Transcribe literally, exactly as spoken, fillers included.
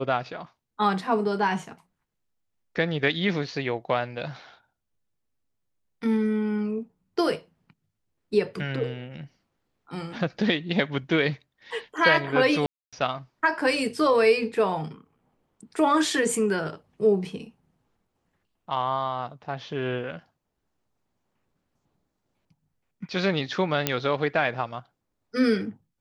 多大小？嗯，差不多大小。跟你的衣服是有关的。嗯，对，也不对。嗯，嗯，对，也不对，在你的桌上。它可以作为一种装饰性的物品。啊，它是，就是你出门有时候会带它吗？嗯。